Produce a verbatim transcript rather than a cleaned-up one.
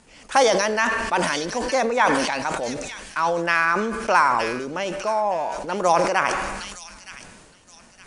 ถ้าอย่างนั้นนะปัญหานี้เขาแก้ไม่ยากเหมือนกันครับผมเอาน้ำเปล่าหรือไม่ก็น้ำร้อนก็ได้